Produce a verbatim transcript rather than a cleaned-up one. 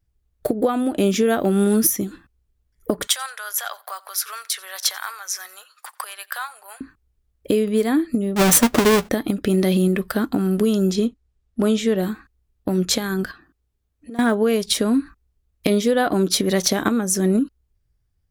kugwamu enjura omunsi. Okucondooza okwakozirwe omu kibira kya Amazon kukwereka ngu ebibira nibibaasa kureeta empindahinduka omu bwingi bw'enjura omu kyanga. N'ahabw'ekyo enjura omu kibira kya Amazon